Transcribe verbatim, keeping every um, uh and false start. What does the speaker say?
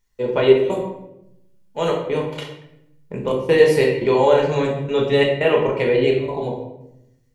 eh, falleció, bueno, murió. Entonces, eh, yo en ese momento no tenía dinero porque había llegado como